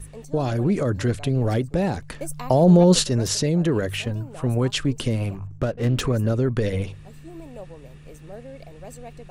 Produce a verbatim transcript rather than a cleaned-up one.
Why, we are drifting right back, almost in the same direction from which we came, but into another bay. A human nobleman is murdered and resurrected